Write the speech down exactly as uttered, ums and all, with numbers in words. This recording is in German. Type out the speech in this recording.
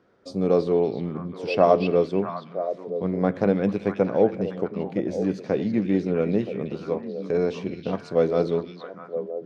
oder so, um um zu schaden oder so. Und man kann im Endeffekt dann auch nicht gucken: „Okay, ist es jetzt K I gewesen oder nicht?“ Und das ist auch sehr, sehr schwierig nachzuweisen. Also